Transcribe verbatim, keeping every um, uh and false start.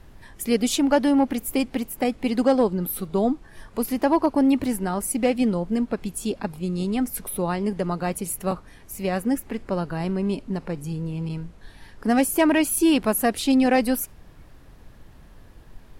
В следующем году ему предстоит предстать перед уголовным судом после того, как он не признал себя виновным по пяти обвинениям в сексуальных домогательствах, связанных с предполагаемыми нападениями. К новостям России по сообщению радио